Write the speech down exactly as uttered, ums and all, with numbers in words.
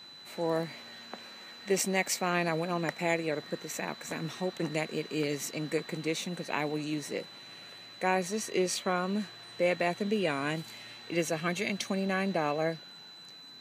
For this next vine, I went on my patio to put this out because I'm hoping that it is in good condition because I will use it. Guys, this is from Bed Bath and Beyond. It is one hundred twenty-nine dollars.